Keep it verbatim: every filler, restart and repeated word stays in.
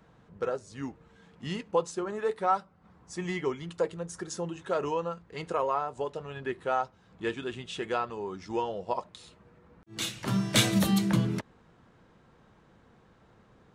Brasil. E pode ser o N D K. Se liga, o link tá aqui na descrição do De Carona. Entra lá, volta no N D K e ajuda a gente a chegar no João Rock.